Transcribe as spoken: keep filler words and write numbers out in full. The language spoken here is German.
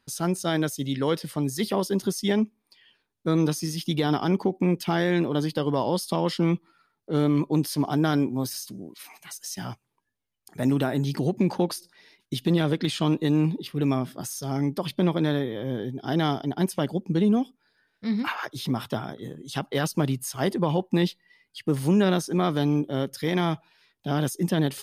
interessant sein, dass sie die Leute von sich aus interessieren, ähm, dass sie sich die gerne angucken, teilen oder sich darüber austauschen. Ähm, und zum anderen musst du, das ist ja, wenn du da in die Gruppen guckst, ich bin ja wirklich schon in, ich würde mal was sagen, doch, ich bin noch in, der, in einer, in ein, zwei Gruppen bin ich noch. Mhm. Aber ich mache da, ich habe erstmal die Zeit überhaupt nicht. Ich bewundere das immer, wenn äh, Trainer da das Internet